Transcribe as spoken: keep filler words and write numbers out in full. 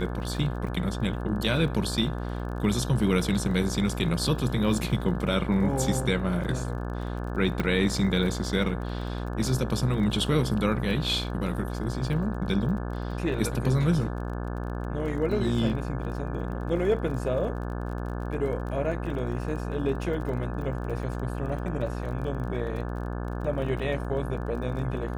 de por sí, porque no hacen el juego ya de por sí con esas configuraciones en vez de decirnos que nosotros tengamos que comprar un oh, sistema claro. es, Ray Tracing del S S R. Y eso está pasando con muchos juegos. Dark Age, bueno, creo que así se llama, del Doom. Está pasando eso. No, igual el design es interesante, ¿no? No lo había pensado, pero ahora que lo dices, el hecho de que aumenten los precios construye una generación donde la mayoría de juegos dependen de inteligencia